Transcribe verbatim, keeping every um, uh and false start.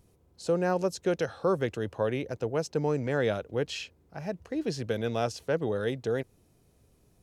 So now let's go to her victory party at the West Des Moines Marriott, which I had previously been in last February during